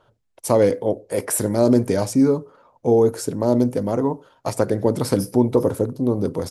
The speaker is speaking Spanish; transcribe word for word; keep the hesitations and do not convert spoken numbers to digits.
Sabe o extremadamente ácido o extremadamente amargo hasta que encuentras el punto perfecto en donde pues